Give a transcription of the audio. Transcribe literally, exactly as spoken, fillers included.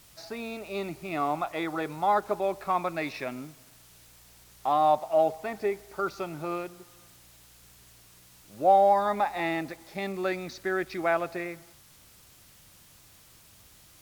seen in him a remarkable combination of authentic personhood, warm and kindling spirituality,